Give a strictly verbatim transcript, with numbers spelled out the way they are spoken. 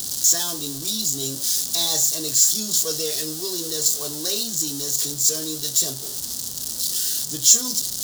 sounding reasoning as an excuse for their unwillingness or laziness concerning the temple. The truth